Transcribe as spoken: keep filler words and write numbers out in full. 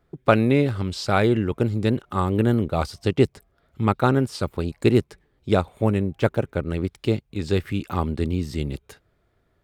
پننہِ ہمسایہِ لوٗکن ہٕنٛدٮ۪ن آنگنن گاسہٕ ژٔٹِتھ، مکانن صفٲیی کٔرِتھ یا ہونٮ۪ن چکر کرنٲوتھ کینٛہہ اضٲفی آمدنی زیٖنِتھ۔